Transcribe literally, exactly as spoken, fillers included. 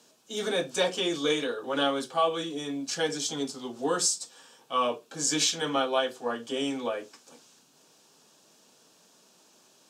even a decade later, when I was probably in transitioning into the worst uh, position in my life where I gained like, like